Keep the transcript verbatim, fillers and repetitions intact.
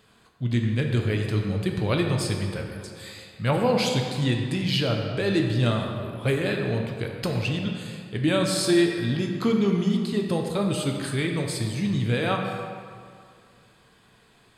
ou des lunettes de réalité augmentée pour aller dans ces métaverses. Mais en revanche, ce qui est déjà bel et bien réel, ou en tout cas tangible, eh bien, c'est l'économie qui est en train de se créer dans ces univers